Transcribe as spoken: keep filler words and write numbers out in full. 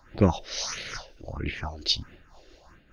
D'accord. On va lui faire un petit...